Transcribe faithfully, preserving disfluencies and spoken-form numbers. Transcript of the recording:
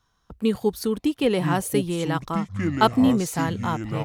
اپنی خوبصورتی کے لحاظ سے یہ علاقہ اپنی مثال آپ ہے۔